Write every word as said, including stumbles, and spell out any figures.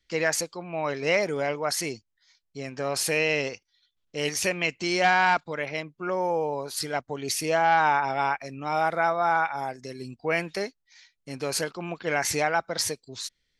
quería ser como el héroe, algo así. Y entonces él se metía, por ejemplo, si la policía no agarraba al delincuente, entonces él como que le hacía la persecución